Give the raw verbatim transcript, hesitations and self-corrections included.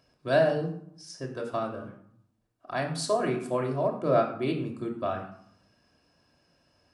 Well, said the father, I am sorry, for he ought to have bade me goodbye.